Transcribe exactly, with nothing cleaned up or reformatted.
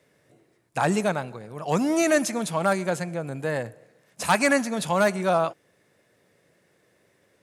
난리가 난 거예요. 우리 언니는 지금 전화기가 생겼는데 자기는 지금 전화기가